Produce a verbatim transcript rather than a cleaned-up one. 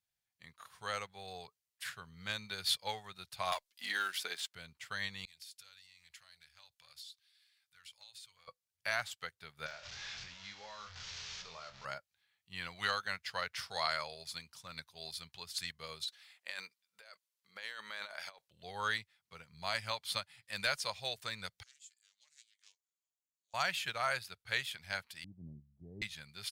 incredible, tremendous, over-the-top years they spend training and studying and trying to help us. There's also an aspect of that that you are the lab rat. You know, we are going to try trials and clinicals and placebos, and that may or may not help Lori, but it might help some. And that's a whole thing. The patient. Why should I, as the patient, have to even engage in this